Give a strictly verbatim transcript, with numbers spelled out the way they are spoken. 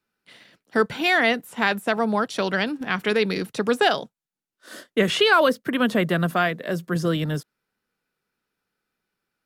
Her parents had several more children after they moved to Brazil. Yeah, she always pretty much identified as Brazilian as